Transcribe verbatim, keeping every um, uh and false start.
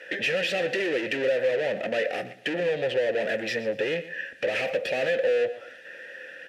Do you know, just have a day where you do whatever I want? I'm like, I'm doing almost what I want every single day, but I have to plan it, or